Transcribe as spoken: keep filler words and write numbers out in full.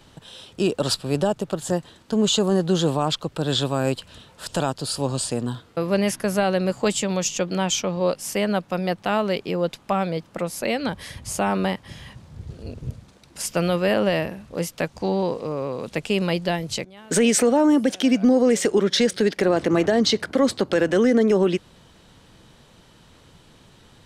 і розповідати про це, тому що вони дуже важко переживають втрату свого сина. Вони сказали, ми хочемо, щоб нашого сина пам'ятали, і от пам'ять про сина саме встановили ось таку, такий майданчик. За її словами, батьки відмовилися урочисто відкривати майданчик, просто передали на нього літ.